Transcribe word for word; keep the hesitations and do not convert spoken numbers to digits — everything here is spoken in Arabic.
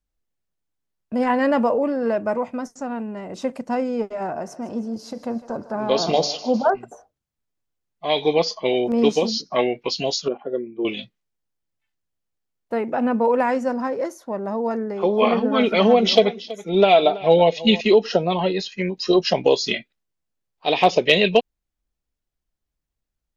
يعني انا بقول بروح مثلا شركة هاي، اسمها ايه دي الشركة اللي انت باص قلتها؟ مصر. جو باص. اه، جو باص او بلو ماشي. باص او باص مصر، حاجه من دول يعني. طيب انا بقول عايزة الهاي اس ولا هو اللي هو كل هو ال- لوحدها هو بيبقى الشبكه. كويس؟ لا لا، هو في في اوبشن ان انا هاي اس، في في اوبشن باص يعني، على حسب يعني الباص